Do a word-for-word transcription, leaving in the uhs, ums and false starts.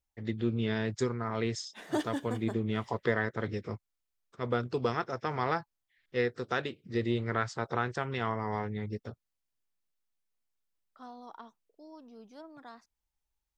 di dunia jurnalis ataupun di dunia copywriter gitu. Ngebantu banget atau malah ya itu tadi jadi ngerasa terancam nih awal-awalnya gitu. Kalau aku jujur ngerasa